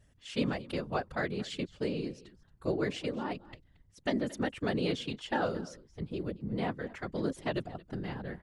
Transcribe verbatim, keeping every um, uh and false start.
She might give what parties she pleased, go where she liked, spend as much money as she chose, and he would never trouble his head about the matter.